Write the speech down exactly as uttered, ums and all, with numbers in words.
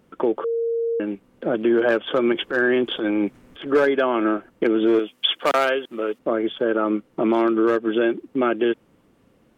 and I do have some experience, and it's a great honor. It was a surprise, but like I said, I'm I'm honored to represent my district.